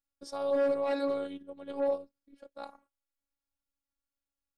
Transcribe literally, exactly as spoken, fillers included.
pesado, pero algo y lo manejó y ya está.